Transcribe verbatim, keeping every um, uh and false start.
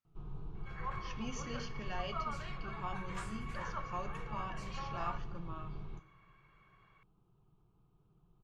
Schließlich geleitet die Harmonie das Brautpaar ins Schlafgemach.